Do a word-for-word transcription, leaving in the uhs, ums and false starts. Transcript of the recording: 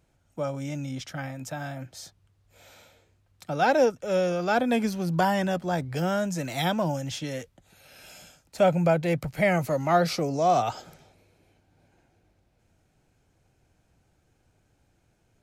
while we in these trying times. A lot of uh, a lot of niggas was buying up like guns and ammo and shit, talking about they preparing for martial law.